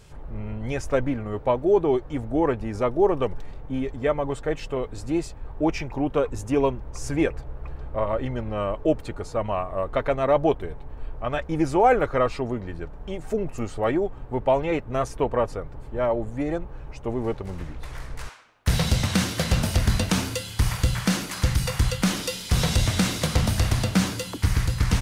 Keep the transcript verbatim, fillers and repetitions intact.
нестабильную погоду и в городе, и за городом. И я могу сказать, что здесь очень круто сделан свет. Именно оптика сама, как она работает. Она и визуально хорошо выглядит, и функцию свою выполняет на сто процентов. Я уверен, что вы в этом убедитесь.